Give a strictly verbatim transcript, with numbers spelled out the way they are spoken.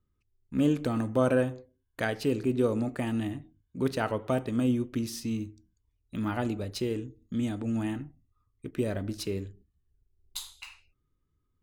Milton Obote kacel ki jo mukene gucako parti me U P C i mwaka alip acel mia abongwen ki pyera abicel.